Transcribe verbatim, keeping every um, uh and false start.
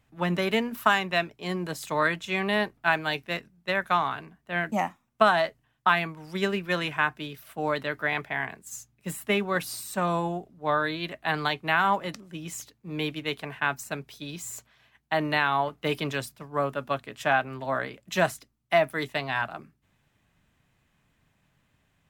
when they didn't find them in the storage unit, I'm like, they, they're gone. They're yeah. But I am really, really happy for their grandparents because they were so worried. And like now, at least maybe they can have some peace. And now they can just throw the book at Chad and Lori. Just everything at them.